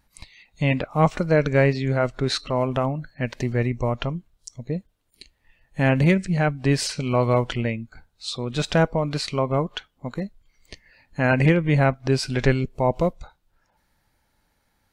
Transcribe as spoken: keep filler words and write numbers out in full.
And after that, guys, you have to scroll down at the very bottom. Okay, and here we have this logout link. So just tap on this logout. Okay, and here we have this little pop-up.